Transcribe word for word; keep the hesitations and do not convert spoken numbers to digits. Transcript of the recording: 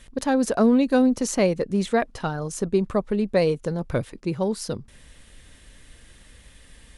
But I was only going to say that these reptiles have been properly bathed and are perfectly wholesome.